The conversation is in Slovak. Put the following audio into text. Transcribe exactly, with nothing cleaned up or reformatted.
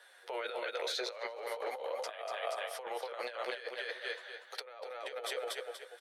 povedané proste zaujímavou formou, ktorá mňa bude, ktorá bude